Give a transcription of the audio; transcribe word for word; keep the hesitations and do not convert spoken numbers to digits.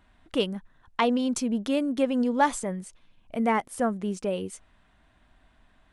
I mean to begin giving you lessons in that some of these days.